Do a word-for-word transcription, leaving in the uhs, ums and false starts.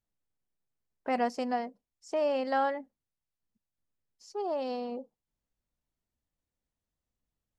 Pero sí, no, sí, lo, sí,